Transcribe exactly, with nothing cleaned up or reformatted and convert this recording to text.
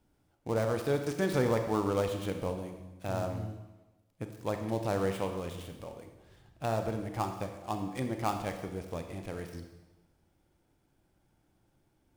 whatever. So it's essentially like we're relationship building. Um, mm-hmm. It's like multiracial relationship building, uh, but in the context on in the context of this like anti-racist